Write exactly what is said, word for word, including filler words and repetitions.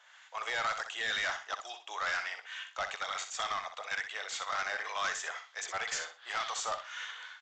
on vieraita kieliä ja kulttuureja, niin kaikki tällaiset sanonnat on eri kielissä vähän erilaisia. Esimerkiksi ihan tuossa